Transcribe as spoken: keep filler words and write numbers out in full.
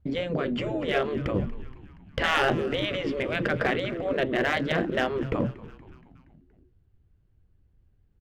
jengwa juu ya mto. Taa mbili zimeweka karibu na daraja la mto.